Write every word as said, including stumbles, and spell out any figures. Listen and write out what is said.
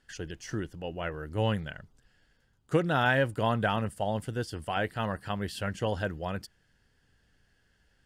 actually the truth about why we were going there. Couldn't I have gone down and fallen for this if Viacom or Comedy Central had wanted to?